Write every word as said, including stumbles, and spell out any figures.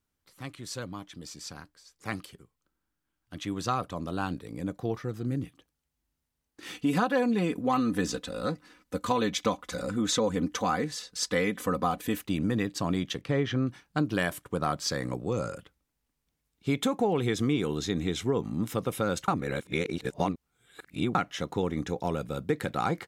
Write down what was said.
"Thank you so much, Missus Sachs, thank you." And she was out on the landing in a quarter of a minute. He had only one visitor, the college doctor, who saw him twice, stayed for about fifteen minutes on each occasion, and left without saying a word. He took all his meals in his room for the first time, much according to Oliver Bickerdike,